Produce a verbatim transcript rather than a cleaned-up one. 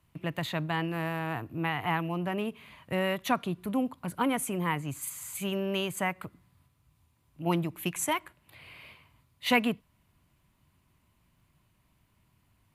részletesebben elmondani. Csak így tudunk. Az anyaszínházi színészek mondjuk fixek, segít